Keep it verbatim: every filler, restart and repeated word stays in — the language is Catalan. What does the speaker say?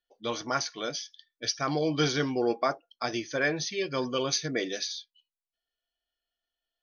dels mascles està molt desenvolupat a diferència del de les femelles.